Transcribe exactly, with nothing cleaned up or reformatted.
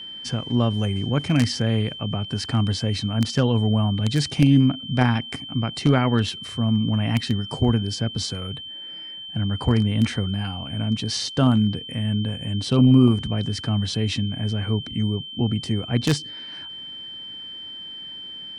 So, love lady, what can I say about this conversation? I'm still overwhelmed. I just came back about two hours from when I actually recorded this episode, and I'm recording the intro now, and I'm just stunned and and so moved by this conversation, as I hope you will, will be too. I just,